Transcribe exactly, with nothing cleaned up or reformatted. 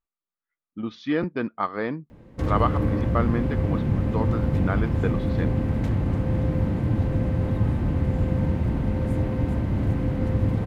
Lucien Den Arène trabaja principalmente como escultor desde finales de los sesenta.